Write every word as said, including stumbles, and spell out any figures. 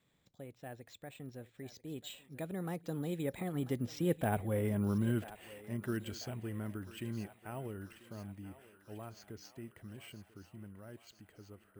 plates as expressions of free speech. Governor Mike Dunleavy apparently didn't see it that way and removed Anchorage Assembly member Jamie Allard from the Alaska State Commission for Human Rights because of her